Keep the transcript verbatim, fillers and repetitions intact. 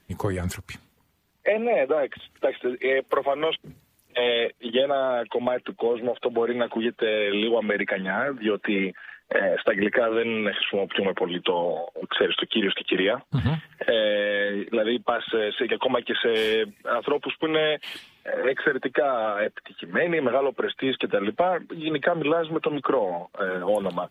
οι κόοι άνθρωποι. Ε, ναι, εντάξει. Ε, προφανώς ε, για ένα κομμάτι του κόσμου αυτό μπορεί να ακούγεται λίγο αμερικανιά, διότι ε, στα αγγλικά δεν χρησιμοποιούμε πολύ το, ξέρεις, το κύριος και κυρία. Mm-hmm. Ε, δηλαδή πας σε, και ακόμα και σε ανθρώπους που είναι εξαιρετικά επιτυχημένοι, μεγάλο πρεστίζ κτλ. Γενικά μιλάς με το μικρό ε, όνομα.